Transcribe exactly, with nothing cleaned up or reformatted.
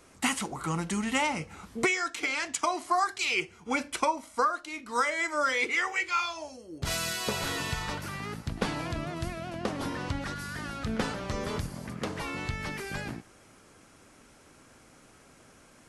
That's what we're going to do today. Beer can tofurkey with tofurkey gravery. Here we go.